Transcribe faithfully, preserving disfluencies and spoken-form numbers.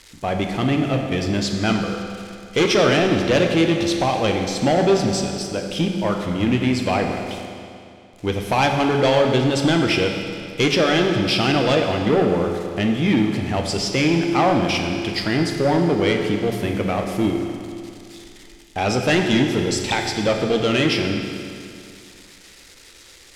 By becoming a business member, H R N is dedicated to spotlighting small businesses that keep our communities vibrant. With a five hundred dollars business membership, H R N can shine a light on your work, and you can help sustain our mission to transform the way people think about food. As a thank you for this tax-deductible donation,